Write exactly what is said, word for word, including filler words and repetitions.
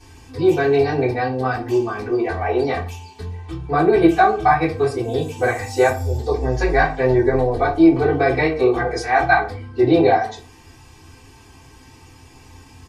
dibandingkan dengan madu-madu yang lainnya. Madu hitam pahit plus ini berkhasiat untuk mencegah dan juga mengobati berbagai keluhan kesehatan. Jadi nggak